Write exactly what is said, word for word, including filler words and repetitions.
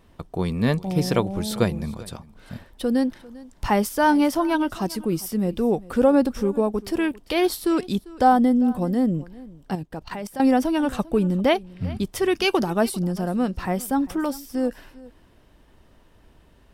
갖고 있는 오. 케이스라고 볼 수가 있는 거죠. 저는 발상의 성향을 가지고 있음에도 그럼에도 불구하고 틀을 깰 수 있다는 거는 아, 그러니까 발상이라는 성향을 갖고 있는데 음. 이 틀을 깨고 나갈 수 있는 사람은 발상 플러스